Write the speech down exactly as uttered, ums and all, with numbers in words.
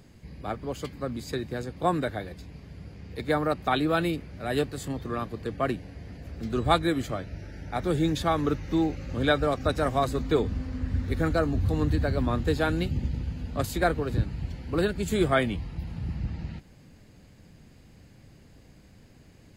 ভারতবর্ষ তথা বিশ্বের ইতিহাসে কম দেখা গেছে। একে আমরা তালিবানি রাজত্বের সঙ্গে তুলনা করতে পারি। দুর্ভাগ্যের বিষয়, এত হিংসা, মৃত্যু, মহিলাদের অত্যাচার হওয়া সত্ত্বেও এখানকার মুখ্যমন্ত্রী তাকে মানতে চাননি, অস্বীকার করেছেন, বলেছেন কিছুই হয়নি।